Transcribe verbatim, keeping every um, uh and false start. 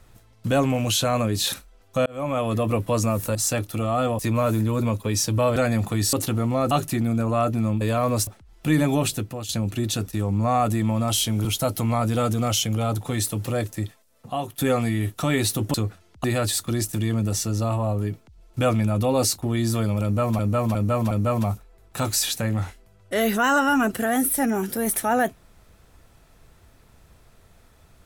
Belmo Mušanović, koja je veoma evo, dobro poznata iz sektora, a evo tim mladim ljudima koji se bave ranjem, koji su potrebe mladi, aktivni u nevladinom javnosti. Prije nego uopšte počnemo pričati o mladima, o našim, šta to mladi radi u našem gradu, koji su to projekti aktuelni, koji su to posao. Ja ću iskoristiti vrijeme da se zahvali Belmi na dolasku i izdvojenom vremenu. Belma, Belma, Belma, Belma, kako si, šta ima? E, hvala vama prvenstveno, to jest hvala